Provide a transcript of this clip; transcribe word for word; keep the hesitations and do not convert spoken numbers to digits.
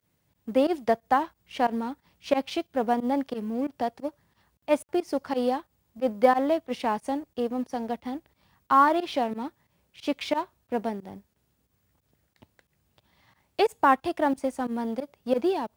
देवदत्ता शर्मा शैक्षिक प्रबंधन के मूल तत्व, एस पी सुखैया विद्यालय प्रशासन एवं संगठन, आर ए शर्मा शिक्षा प्रबंधन। इस पाठ्यक्रम से संबंधित यदि आपको